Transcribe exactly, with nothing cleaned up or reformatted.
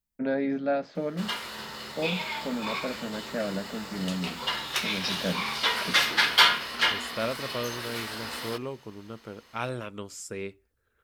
Una isla solo o con una persona que habla continuamente. En ese caso. Estar atrapado en una isla solo con una persona. ¡Hala! No sé.